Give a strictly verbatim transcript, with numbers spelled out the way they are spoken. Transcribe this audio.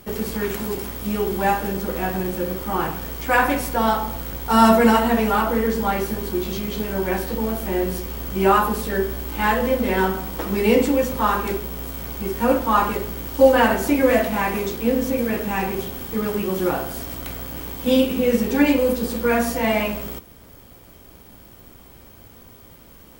that the search will yield weapons or evidence of a crime. Traffic stop uh, for not having an operator's license, which is usually an arrestable offense. The officer patted him down, went into his pocket, his coat pocket, pulled out a cigarette package. In the cigarette package, there were illegal drugs. He, his attorney moved to suppress, saying,